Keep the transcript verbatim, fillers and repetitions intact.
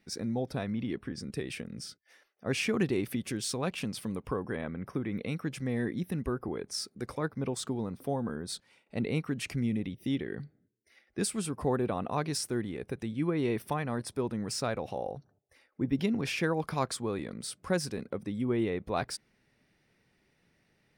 and multimedia presentations. Our show today features selections from the program, including Anchorage Mayor Ethan Berkowitz, the Clark Middle School Informers, and Anchorage Community Theater. This was recorded on August thirtieth at the U A A Fine Arts Building Recital Hall. We begin with Cheryl Cox Williams, president of the U A A Black